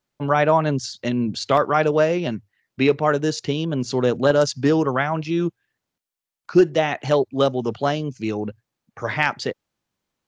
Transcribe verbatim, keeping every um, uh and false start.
right on and and start right away and be a part of this team and sort of let us build around you? Could that help level the playing field? Perhaps it